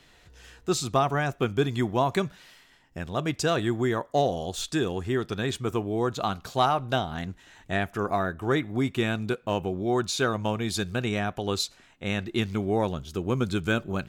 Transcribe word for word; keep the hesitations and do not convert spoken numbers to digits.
This is Bob Rathbun bidding you welcome. And let me tell you, we are all still here at the Naismith Awards on Cloud Nine after our great weekend of award ceremonies in Minneapolis and in New Orleans. The women's event went